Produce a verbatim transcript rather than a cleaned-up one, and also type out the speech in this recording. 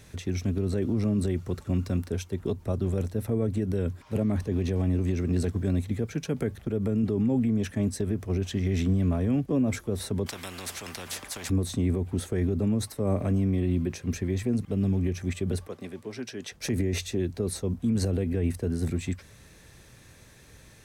czyli różnego rodzaju urządzeń pod kątem też tych odpadów R T V A G D. W ramach tego działania również będzie zakupione kilka przyczepek, które będą mogli mieszkańcy wypożyczyć, jeśli nie mają, bo na przykład w sobotę będą sprzątać coś mocniej wokół swojego domostwa, a nie mieliby czym przywieźć, więc będą mogli oczywiście bezpłatnie wypożyczyć, przywieźć to, co im zalega i wtedy zwrócić.